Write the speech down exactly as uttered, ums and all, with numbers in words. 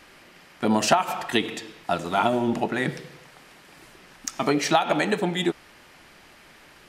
wenn man Schaft kriegt. Also da haben wir ein Problem. Aber ich schlage am Ende vom Video